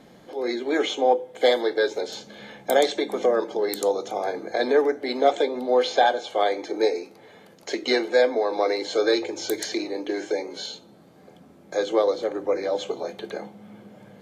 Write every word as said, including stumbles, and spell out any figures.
Employees, we are a small family business, and I speak with our employees all the time, and there would be nothing more satisfying to me to give them more money so they can succeed and do things as well as everybody else would like to do.